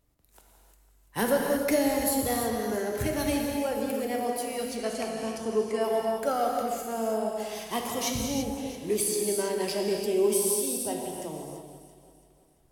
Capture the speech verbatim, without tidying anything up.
À votre cœur, messieurs, dames, préparez-vous à vivre une aventure qui va faire battre vos cœurs encore plus fort. Accrochez-vous, le cinéma n'a jamais été aussi palpitant.